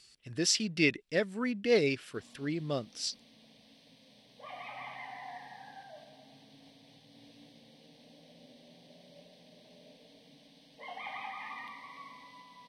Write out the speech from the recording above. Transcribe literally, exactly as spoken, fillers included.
and this he did every day for three months.